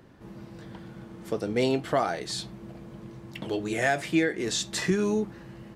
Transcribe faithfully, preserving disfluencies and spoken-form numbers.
for the main prize. What we have here is two